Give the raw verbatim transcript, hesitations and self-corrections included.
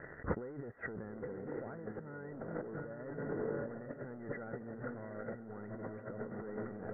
latest for them during quiet time, before bed, or next time you're driving in the car and want to give yourself a break.